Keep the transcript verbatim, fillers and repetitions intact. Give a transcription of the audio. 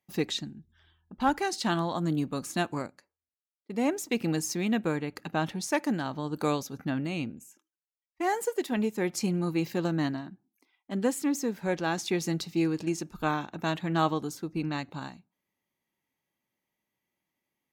Fiction, a podcast channel on the New Books Network. Today I'm speaking with Serena Burdick about her second novel, The Girls with No Names. Fans of the twenty thirteen movie Philomena, and listeners who've heard last year's interview with Lisa Prat about her novel The Swooping Magpie,